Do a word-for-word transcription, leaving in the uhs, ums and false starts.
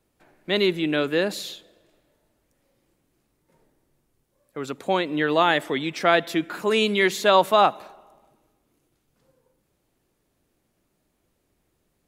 Many of you know this. There was a point in your life where you tried to clean yourself up.